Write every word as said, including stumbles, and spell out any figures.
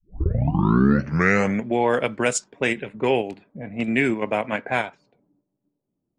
Man wore a breastplate of gold, and he knew about my past.